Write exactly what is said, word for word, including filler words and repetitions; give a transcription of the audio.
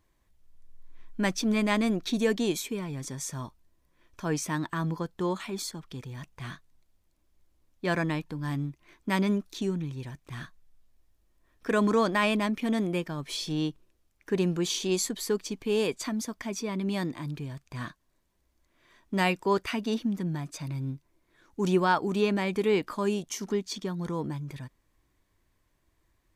마침내 나는 기력이 쇠하여져서 더 이상 아무것도 할 수 없게 되었다. 여러 날 동안 나는 기운을 잃었다. 그러므로 나의 남편은 내가 없이 그린부시 숲속 집회에 참석하지 않으면 안 되었다. 낡고 타기 힘든 마차는 우리와 우리의 말들을 거의 죽을 지경으로 만들었다.